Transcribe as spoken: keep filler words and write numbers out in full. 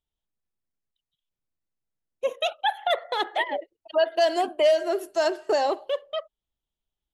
Colocando Deus na situação.